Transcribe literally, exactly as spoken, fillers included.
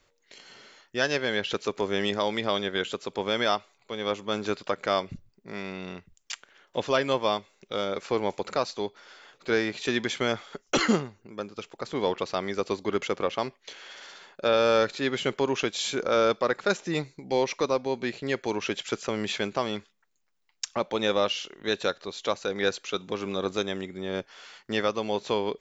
Ja nie wiem jeszcze, co powie Michał. Michał nie wie jeszcze, co powiem ja, ponieważ będzie to taka mm, offline'owa e, forma podcastu, której chcielibyśmy, będę też pokazywał czasami, za to z góry przepraszam, e, chcielibyśmy poruszyć e, parę kwestii, bo szkoda byłoby ich nie poruszyć przed samymi świętami, a ponieważ wiecie, jak to z czasem jest przed Bożym Narodzeniem, nigdy nie, nie wiadomo, co